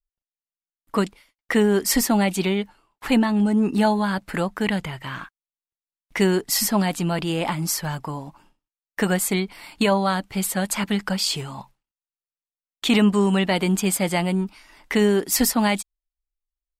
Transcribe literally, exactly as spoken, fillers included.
곧 그 수송아지를 회막문 여호와 앞으로 끌어다가 그 수송아지 머리에 안수하고 그것을 여호와 앞에서 잡을 것이요. 기름 부음을 받은 제사장은 그 수송아지